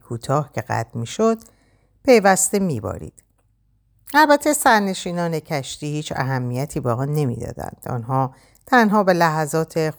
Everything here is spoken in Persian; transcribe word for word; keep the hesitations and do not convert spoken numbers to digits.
کوتاه که قطع میشد پیوسته میبارید. البته سرنشینان کشتی هیچ اهمیتی به آن نمیدادند. آنها تنها به لحظات